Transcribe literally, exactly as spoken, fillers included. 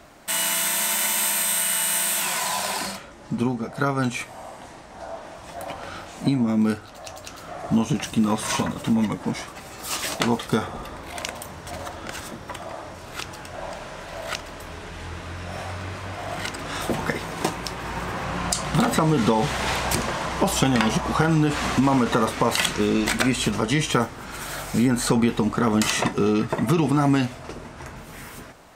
Druga krawędź i mamy nożyczki naostrzone. Tu mamy jakąś lotkę. Ok. Wracamy do ostrzenia noży kuchennych. Mamy teraz pas dwieście dwadzieścia, więc sobie tą krawędź wyrównamy.